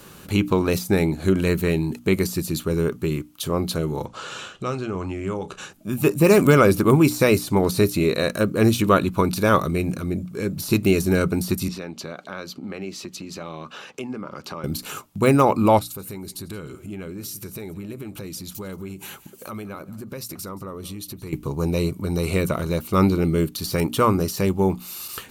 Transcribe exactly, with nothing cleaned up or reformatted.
people listening who live in bigger cities, whether it be Toronto or London or New York, th- they don't realise that when we say small city, uh, and as you rightly pointed out, I mean, I mean, uh, Sydney is an urban city centre, as many cities are in the Maritimes. We're not lost for things to do. You know, this is the thing. We live in places where we, I mean, uh, the best example I was used to people when they when they hear that I left London and moved to Saint John, they say, well,